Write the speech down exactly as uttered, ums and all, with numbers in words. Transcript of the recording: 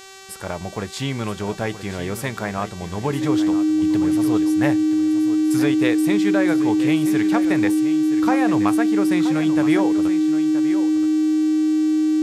ですから、もうこれチームの状態っていうのは予選会の後も上り調子と言っても良さそうですね。続いて専修大学を牽引するキャプテンです。茅野正弘選手のインタビューをお届けします。